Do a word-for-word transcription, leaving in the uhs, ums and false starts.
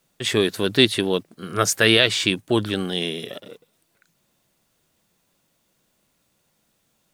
вот эти вот настоящие подлинные